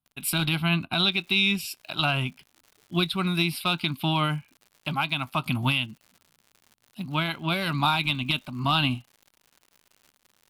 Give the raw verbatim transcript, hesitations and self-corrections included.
It's so different. I look at these, like, which one of these fucking four am I gonna fucking win? Like, where, where am I gonna get the money?